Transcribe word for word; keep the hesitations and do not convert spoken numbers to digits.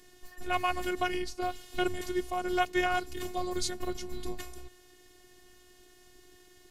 La mano del barista permette di fare latte art, che è un valore sempre aggiunto.